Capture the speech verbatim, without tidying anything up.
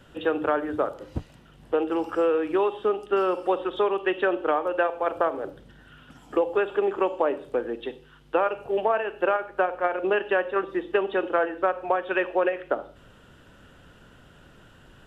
centralizată. Pentru că eu sunt posesorul de centrală de apartament. Locuiesc în micro paisprezece. Dar cu mare drag, dacă ar merge acel sistem centralizat, m-aș reconecta.